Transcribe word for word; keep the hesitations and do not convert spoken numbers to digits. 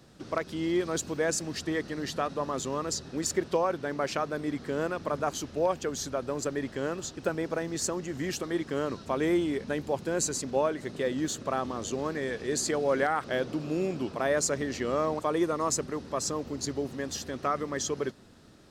para que nós pudéssemos ter aqui no estado do Amazonas um escritório da Embaixada Americana para dar suporte aos cidadãos americanos e também para a emissão de visto americano. Falei da importância simbólica que é isso para a Amazônia, esse é o olhar é, do mundo para essa região. Falei da nossa preocupação com o desenvolvimento sustentável, mas sobretudo